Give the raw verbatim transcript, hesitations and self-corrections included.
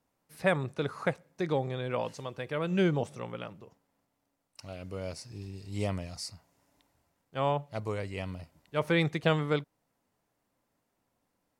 femte eller sjätte gången i rad som man tänker, men nu måste de väl ändå. Ja, jag börjar ge mig alltså. Ja. Jag börjar ge mig. Ja, för inte kan vi väl